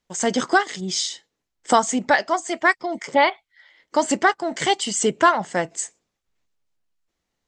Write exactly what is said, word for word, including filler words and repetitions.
Ça veut dire quoi, riche? Enfin, c'est pas, quand c'est pas concret, quand c'est pas concret, tu sais pas, en fait.